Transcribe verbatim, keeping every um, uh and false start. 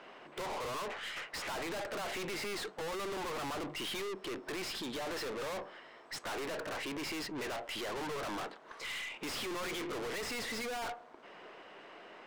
το χρόνο στα δίδακτρα φοιτησης όλων των προγραμμάτων πτυχίου και τρεις χιλιάδες ευρώ στα δίδακτρα φοιτησης μεταπτυχιακών προγραμμάτων. Ισχύουν όροι και προποθέσεις φυσικά.